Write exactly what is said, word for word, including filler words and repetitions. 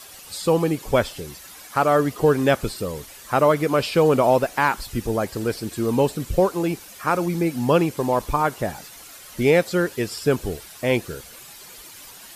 So many questions. How do I record an episode? How do I get my show into all the apps people like to listen to? And most importantly, how do we make money from our podcast? The answer is simple. Anchor.